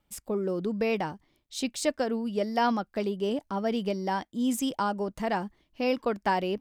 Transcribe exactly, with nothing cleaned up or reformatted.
ಕೊಳ್ಳೋದು ಬೇಡ, ಶಿಕ್ಷಕರು ಎಲ್ಲ ಮಕ್ಕಳಿಗೆ ಅವರಿಗೆಲ್ಲ ಈಸಿ ಆಗೋ ಥರ ಹೇಳ್ಕೊಡ್ತಾರೆ.